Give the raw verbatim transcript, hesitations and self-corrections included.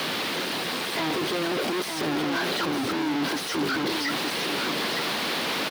Abigail and Sonia told Graham the secret.